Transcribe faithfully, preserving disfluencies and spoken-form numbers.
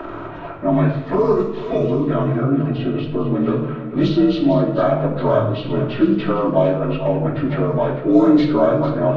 Now my third folder down here, you can see this third window. This is my backup drive. This is my two terabyte, I just call it my two terabyte four inch drive. Right now